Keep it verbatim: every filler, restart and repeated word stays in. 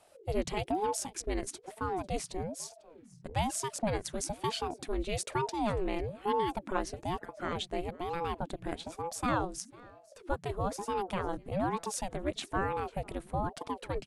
It had taken him six minutes to perform the distance, but these six minutes were sufficient to induce twenty young men who knew the price of the equipage they had been unable to purchase themselves, to put their horses in a gallop in order to see the rich foreigner who could afford to give twenty